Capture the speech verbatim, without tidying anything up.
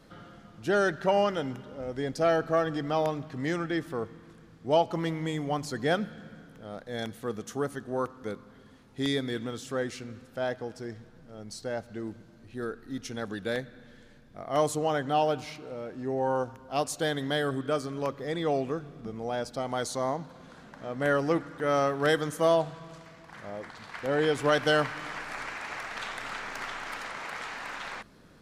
Jared Cohen and uh, the entire Carnegie Mellon community for welcoming me once again uh, and for the terrific work that he and the administration, faculty, and staff do here each and every day. Uh, I also want to acknowledge uh, your outstanding mayor, who doesn't look any older than the last time I saw him, uh, Mayor Luke uh, Raventhal. Uh, there he is right there.